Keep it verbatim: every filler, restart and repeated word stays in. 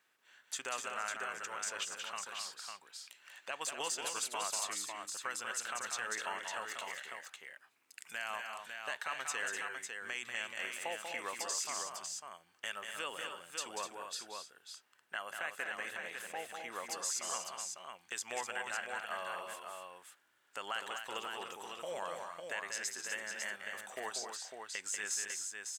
two thousand nine joint session of Congress. That was Wilson's response to the president's commentary on health care. Now, that commentary made him a folk hero to some and a villain to others. Now, the fact that it made him a folk hero to some is more than an indictment of the lack of political decorum that existed then and, of course, exists